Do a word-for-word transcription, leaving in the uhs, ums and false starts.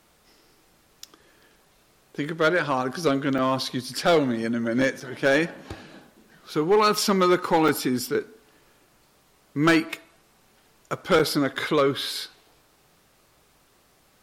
Think about it hard, because I'm going to ask you to tell me in a minute, okay? So what are some of the qualities that make a person a close